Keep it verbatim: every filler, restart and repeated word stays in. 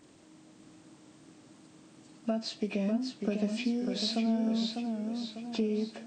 Let's begin with a few slow, deep